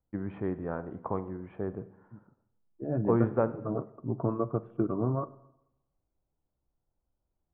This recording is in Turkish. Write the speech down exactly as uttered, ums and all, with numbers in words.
gibi bir şeydi yani. İkon gibi bir şeydi. Yani o yüzden bu konuda katılıyorum ama